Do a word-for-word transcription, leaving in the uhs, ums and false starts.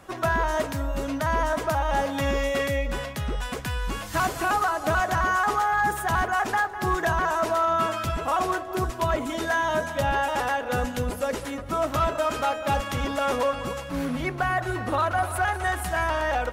बारू ना बालिक हाथवा धरावा सारा ना पुरावा हऊ तू पहिला प्यार मुसकी तोहर बाका दिल हो तू ही बारू घर संसार।